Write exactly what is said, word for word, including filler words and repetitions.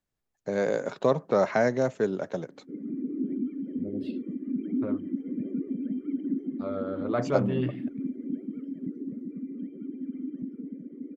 آآ اخترت حاجة في الأكلات. ماشي، حلو. آآ الأكلة اسألني أنت بقى. دي